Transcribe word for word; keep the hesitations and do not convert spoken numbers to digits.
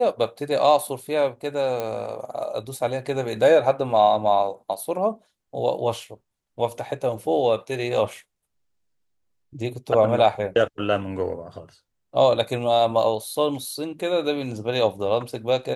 ببتدي اعصر فيها كده، ادوس عليها كده بايديا لحد ما ما اعصرها و- واشرب، وافتح حته من فوق وابتدي ايه اشرب. دي كنت بعملها احيانا. فيها كلها من جوه بقى خالص. اه لكن ما ما اوصلها نصين كده، ده بالنسبه لي افضل. امسك بقى